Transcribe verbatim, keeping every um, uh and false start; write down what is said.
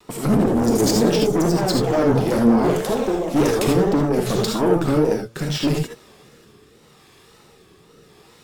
Dieser Mensch in sich zu haben, die er mag, die er kennt, denen er vertrauen kann, er kann schlecht